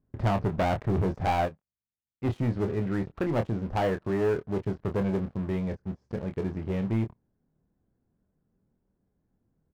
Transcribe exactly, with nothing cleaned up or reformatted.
talented back who has had issues with injuries pretty much his entire career, which has prevented him from being as consistently good as he can be.